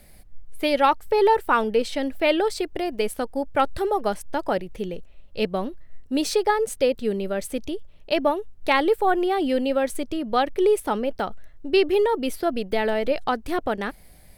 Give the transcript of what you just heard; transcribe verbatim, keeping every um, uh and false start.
ସେ ରକଫେଲର ଫାଉଣ୍ଡେସନ ଫେଲୋଶିପରେ ଦେଶକୁ ପ୍ରଥମ ଗସ୍ତ କରିଥିଲେ ଏବଂ ମିଶିଗାନ ଷ୍ଟେଟ୍ ୟୁନିଭର୍ସିଟି ଏବଂ କାଲିଫର୍ଣ୍ଣିଆ ୟୁନିଭର୍ସିଟି ବର୍କଲି ସମେତ ବିଭିନ୍ନ ବିଶ୍ୱବିଦ୍ୟାଳୟରେ ଅଧ୍ୟାପନା